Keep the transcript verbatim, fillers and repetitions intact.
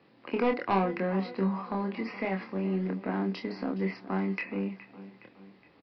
We got orders to hold you safely in the branches of this pine tree.